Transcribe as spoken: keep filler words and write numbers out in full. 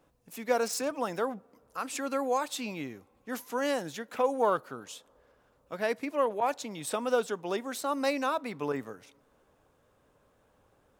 If you've got a sibling, they're, I'm sure they're watching you. Your friends, your coworkers. Okay, people are watching you. Some of those are believers, some may not be believers.